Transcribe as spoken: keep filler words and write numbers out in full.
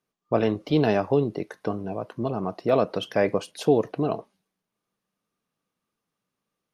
Valentina ja Hundik tunnevad mõlemad jalutuskäigust suurt mõnu.